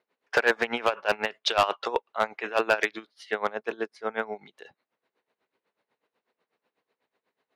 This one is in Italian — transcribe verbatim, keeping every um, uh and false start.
Inoltre veniva danneggiato anche dalla riduzione delle zone umide.